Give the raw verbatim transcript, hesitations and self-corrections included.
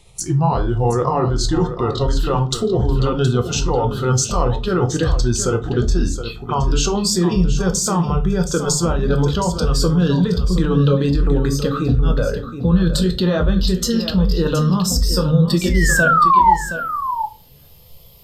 I maj har arbetsgrupper tagit fram tvåhundra nya förslag för en starkare och rättvisare politik. Andersson ser inte ett samarbete med Sverigedemokraterna som möjligt på grund av ideologiska skillnader. Hon uttrycker även kritik mot Elon Musk som hon tycker visar...